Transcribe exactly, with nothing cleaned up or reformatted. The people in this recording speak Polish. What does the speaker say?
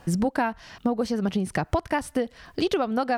z Buka, Małgosia Zmaczyńska, podcasty, liczba mnoga,